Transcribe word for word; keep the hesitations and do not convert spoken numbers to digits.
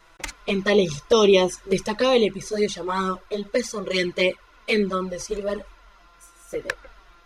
En tales historias destacaba el episodio llamado El pez sonriente, en donde Silver St.